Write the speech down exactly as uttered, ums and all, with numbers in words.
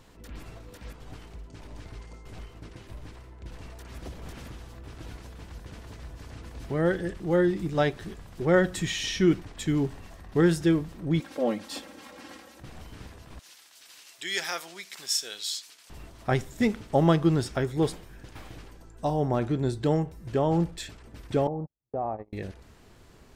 Where, where, like, where to shoot to? Where's the weak point? Do you have weaknesses? I think, oh my goodness, I've lost. Oh my goodness, don't, don't, don't die yet.